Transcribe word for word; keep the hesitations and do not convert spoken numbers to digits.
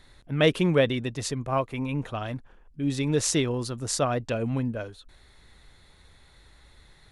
and making ready the disembarking incline, losing the seals of the side dome windows.